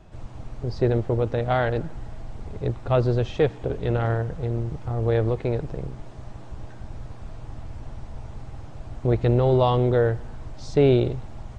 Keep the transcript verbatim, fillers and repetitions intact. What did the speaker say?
and see them for what they are, it, it causes a shift in our, in our way of looking at things. We can no longer see